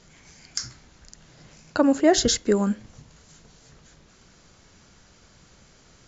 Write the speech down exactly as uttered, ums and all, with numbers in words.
камуфляж и шпион